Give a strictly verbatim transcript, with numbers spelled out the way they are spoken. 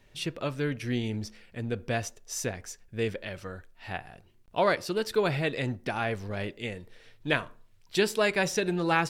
of their dreams and the best sex they've ever had. All right, so let's go ahead and dive right in. Now, just like I said in the last